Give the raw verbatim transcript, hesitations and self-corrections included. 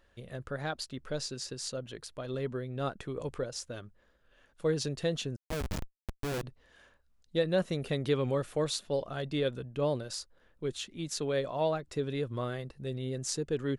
and perhaps depresses his subjects by laboring not to oppress them, for his intentions are good. Yet nothing can give a more forceful idea of the dullness which eats away all activity of mind than the insipid routine